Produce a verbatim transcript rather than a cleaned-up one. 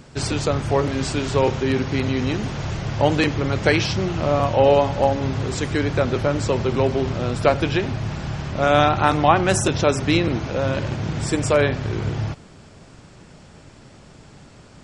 Ministers and foreign ministers of the European Union on the implementation uh, or on security and defense of the global uh, strategy. Uh, and my message has been, uh, since I